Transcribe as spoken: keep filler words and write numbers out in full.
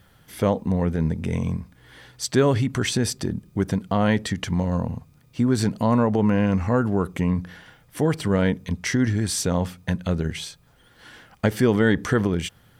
felt more than the gain. Still, he persisted with an eye to tomorrow. He was an honorable man, hardworking, forthright, and true to himself and others. I feel very privileged